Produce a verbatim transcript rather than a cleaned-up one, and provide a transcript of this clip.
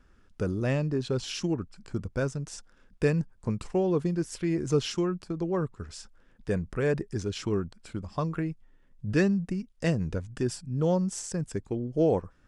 The land is assured to the peasants. Then control of industry is assured to the workers. Then bread is assured to the hungry. Then the end of this nonsensical war.